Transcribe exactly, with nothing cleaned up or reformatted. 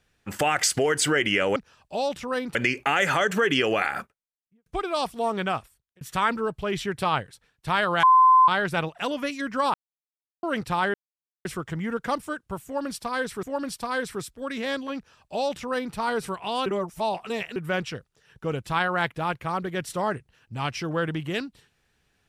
Fox Sports Radio, all-terrain, and the iHeartRadio app. Put it off long enough. It's time to replace your tires. Tire Rack tires that'll elevate your drive. Touring tires for commuter comfort, performance tires for performance tires for sporty handling, all-terrain tires for on or fall and adventure. Go to Tire Rack dot com to get started. Not sure where to begin?